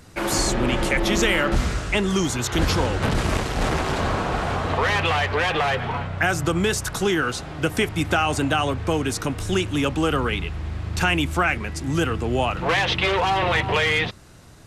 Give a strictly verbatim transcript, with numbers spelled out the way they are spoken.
When he catches air and loses control. Red light, red light. As the mist clears, the fifty thousand dollar boat is completely obliterated. Tiny fragments litter the water. Rescue only, please.